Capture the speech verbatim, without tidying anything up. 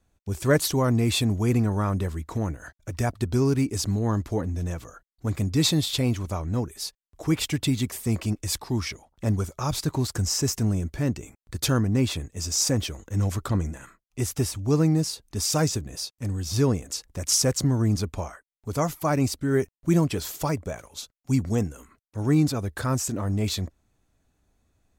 With threats to our nation waiting around every corner, adaptability is more important than ever. When conditions change without notice, quick strategic thinking is crucial. And with obstacles consistently impending, determination is essential in overcoming them. It's this willingness, decisiveness, and resilience that sets Marines apart. With our fighting spirit, we don't just fight battles, we win them. Marines are the constant our nation